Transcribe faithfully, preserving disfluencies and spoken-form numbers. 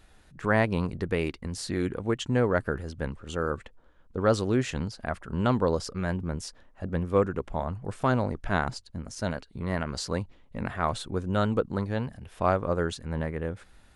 Dragging debate ensued, of which no record has been preserved. The resolutions, after numberless amendments had been voted upon, were finally passed in the Senate unanimously, in the House with none but Lincoln and five others in the negative.